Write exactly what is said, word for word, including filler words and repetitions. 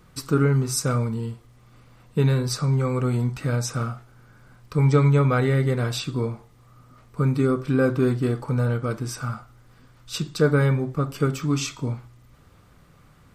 그리스도를 믿사오니 이는 성령으로 잉태하사 동정녀 마리아에게 나시고 본디오 빌라도에게 고난을 받으사 십자가에 못 박혀 죽으시고